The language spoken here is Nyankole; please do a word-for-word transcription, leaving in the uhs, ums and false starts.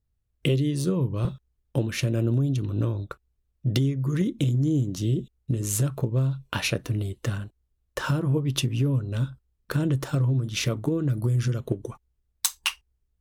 Erizooba omushana ni mwingi munonga. Diguri enyingi niziza kuba ashatu n'etaano. Tihariho bicu byona kandi tihariho mugisha gwona gw'enjura kugwa.